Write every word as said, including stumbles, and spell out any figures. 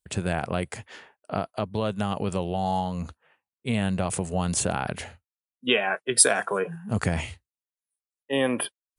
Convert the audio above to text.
to that, like a, a blood knot with a long end off of one side. Yeah, exactly. Okay. And